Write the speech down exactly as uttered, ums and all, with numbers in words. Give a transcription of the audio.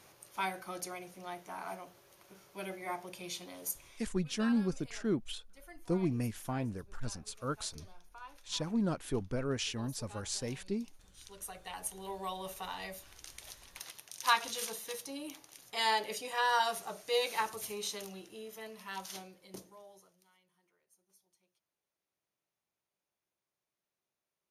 fire codes or anything like that. I don't, whatever your application is. If we journey with the troops, though we may find their presence irksome, shall we not feel better assurance of our safety? Looks like that. It's a little roll of five. Packages of fifty. And if you have a big application, we even have them in rolls of